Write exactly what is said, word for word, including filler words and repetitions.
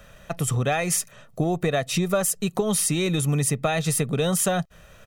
rurais, cooperativas e conselhos municipais de segurança